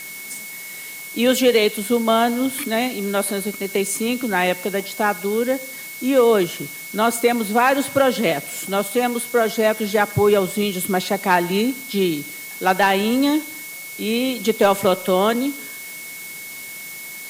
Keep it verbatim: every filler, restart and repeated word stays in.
E os direitos humanos, né, em mil novecentos e oitenta e cinco, na época da ditadura, e hoje nós temos vários projetos. Nós temos projetos de apoio aos índios Machacali, de Ladainha e de Teoflotone.